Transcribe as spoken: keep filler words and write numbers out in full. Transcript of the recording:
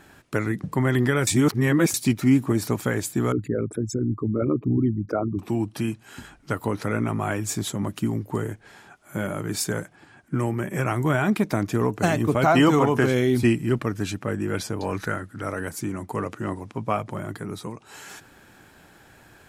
Per, come ringrazio Nieme istituì questo festival che è al Festival di Combello Tour, invitando tutti, da Coltrane a Miles, insomma chiunque eh, avesse nome e rango, e anche tanti europei. Ecco, infatti tanti io, europei. Parteci- sì, io partecipai diverse volte anche da ragazzino, ancora prima col papà, poi anche da solo.